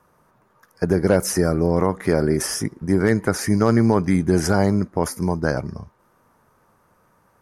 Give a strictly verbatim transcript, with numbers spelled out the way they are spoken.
Ed è grazie a loro che Alessi diventa sinonimo di design postmoderno.